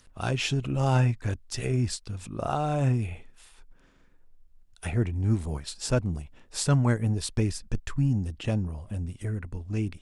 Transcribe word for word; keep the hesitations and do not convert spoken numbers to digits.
I should like a taste of life. I heard a new voice suddenly, somewhere in the space between the general and the irritable lady.